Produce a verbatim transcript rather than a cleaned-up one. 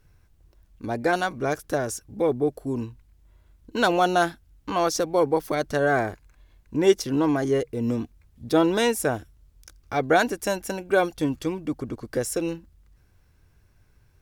ma Ghana Black Stars ball bokun na mwana na ose ball bofo atara nature no maye enum John Mensah abrante tenten gram tuntum dukuduku kesen